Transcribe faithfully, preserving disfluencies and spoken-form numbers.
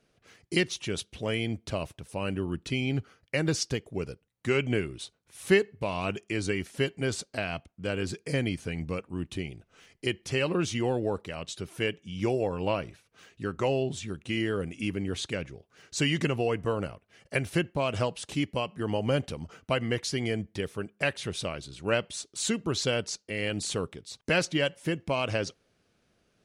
It's just plain tough to find a routine and to stick with it. Good news. Fitbod is a fitness app that is anything but routine. It tailors your workouts to fit your life, your goals, your gear, and even your schedule, so you can avoid burnout. And Fitbod helps keep up your momentum by mixing in different exercises, reps, supersets, and circuits. Best yet, Fitbod has